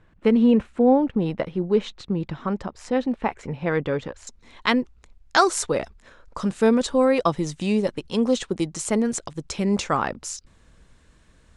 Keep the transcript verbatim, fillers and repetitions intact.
Then he informed me that he wished me to hunt up certain facts in Herodotus and elsewhere, confirmatory of his view that the English were the descendants of the Ten Tribes.